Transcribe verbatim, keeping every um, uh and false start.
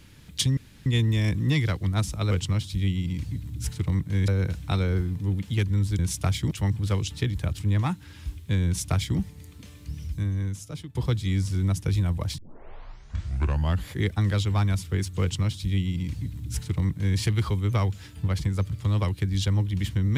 czy nie, nie, nie gra u nas, ale społeczności, z którą, ale był jednym z Stasiu, członków założycieli Teatru Nie ma, Stasiu. Stasiu pochodzi z Nastazina właśnie. W ramach angażowania swojej społeczności, z którą się wychowywał, właśnie zaproponował kiedyś, że moglibyśmy my